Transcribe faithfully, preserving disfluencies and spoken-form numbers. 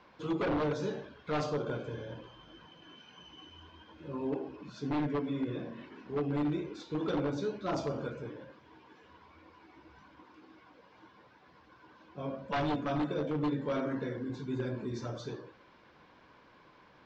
शुरू करने से ट्रांसफ़र करते हैं। वो सीमेंट जो भी है वो मेनली स्क्रू कन्वेयर से ट्रांसफ़र करते हैं। और पानी पानी का जो भी रिक्वायरमेंट है मिक्स डिज़ाइन के हिसाब से